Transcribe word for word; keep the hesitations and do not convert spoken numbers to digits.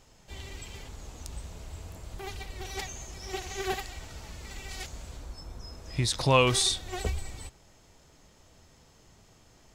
He's close.